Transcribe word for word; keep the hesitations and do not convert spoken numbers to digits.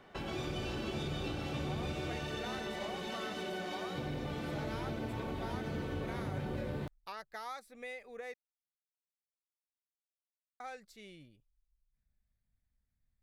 आकाश में उड़ैत रहल छी।